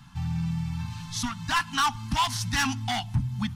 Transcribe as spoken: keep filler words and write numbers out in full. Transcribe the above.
So that now puffs them up with